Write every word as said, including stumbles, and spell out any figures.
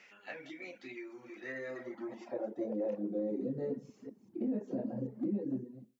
I'm giving it to you. Then you do this kind of thing. Yeah, do that. And that's yeah, that's like useless, isn't it?